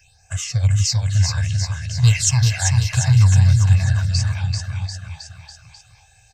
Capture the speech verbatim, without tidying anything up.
الشعر بصوت عالي بإحساس عالي كأنه ممثل.